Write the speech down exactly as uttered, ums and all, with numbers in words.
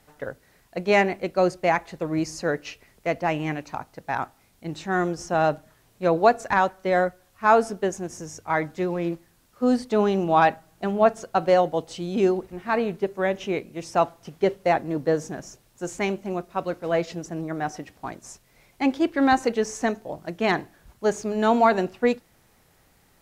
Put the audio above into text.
Again, it goes back to the research that Diana talked about in terms of, you know, what's out there, how the businesses are doing, who's doing what, and what's available to you, and how do you differentiate yourself to get that new business. It's the same thing with public relations and your message points. And keep your messages simple. Again, list no more than three